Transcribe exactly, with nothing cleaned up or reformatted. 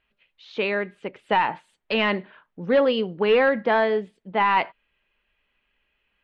shared success? And really, where does that